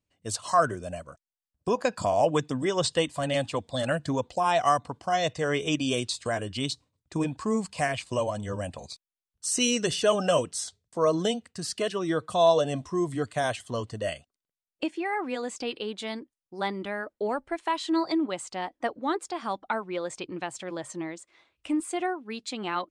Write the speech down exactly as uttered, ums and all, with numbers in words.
is harder than ever. Book a call with the Real Estate Financial Planner to apply our proprietary eighty-eight strategies to improve cash flow on your rentals. See the show notes for a link to schedule your call and improve your cash flow today. If you're a real estate agent, lender, or professional in Wista that wants to help our real estate investor listeners, consider reaching out